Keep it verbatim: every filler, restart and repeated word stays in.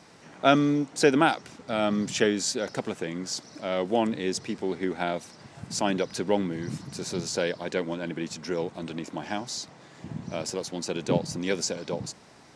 Um, so the map um, shows a couple of things. Uh, one is people who have signed up to Wrongmove to sort of say, I don't want anybody to drill underneath my house. Uh, so that's one set of dots, and the other set of dots